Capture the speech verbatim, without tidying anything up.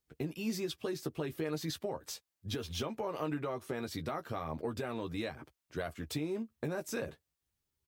and easiest place to play fantasy sports. Just jump on underdog fantasy dot com or download the app, draft your team, and that's it.